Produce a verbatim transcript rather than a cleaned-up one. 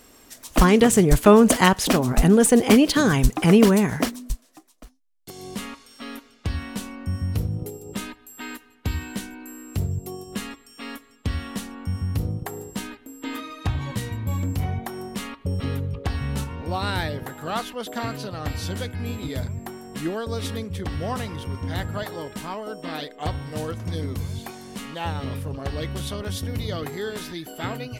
Find us in your phone's app store and listen anytime, anywhere. Live across Wisconsin on Civic Media, you're listening to Mornings with Pat Kreitlow, powered by Up North News. Now, from our Lake Wissota studio, here is the founding